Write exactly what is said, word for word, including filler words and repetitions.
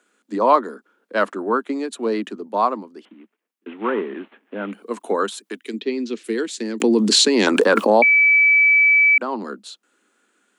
The auger, after working its way to the bottom of the heap, is raised, and, of course, it contains a fair sample of the sand at all downwards.